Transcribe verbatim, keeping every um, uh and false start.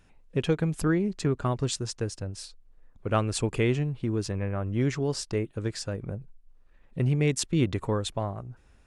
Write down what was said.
It took him three to accomplish this distance, but on this occasion he was in an unusual state of excitement, and he made speed to correspond.